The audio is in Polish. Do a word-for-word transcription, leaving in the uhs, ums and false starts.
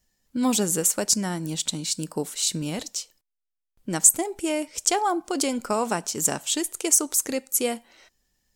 Może zesłać na nieszczęśników śmierć? Na wstępie chciałam podziękować za wszystkie subskrypcje,